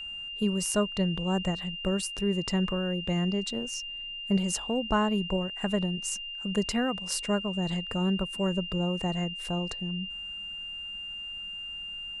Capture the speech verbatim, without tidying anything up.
He was soaked in blood that had burst through the temporary bandages, and his whole body bore evidence of the terrible struggle that had gone before the blow that had felled him.